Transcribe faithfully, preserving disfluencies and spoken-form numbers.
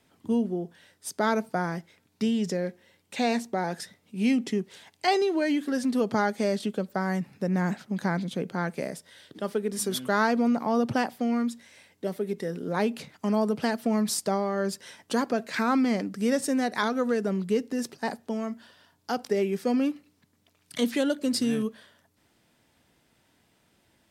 Google, Spotify, Deezer, Castbox, YouTube. Anywhere you can listen to a podcast, you can find the Not From Concentrate podcast. Don't forget to subscribe on the, all the platforms. Don't forget to like on all the platforms, stars. Drop a comment. Get us in that algorithm. Get this platform up there. You feel me? If you're looking to